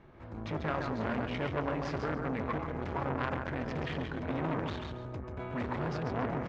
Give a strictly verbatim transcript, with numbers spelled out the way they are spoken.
two thousand nine Chevrolet Suburban equipped with automatic transmission could be yours. Request more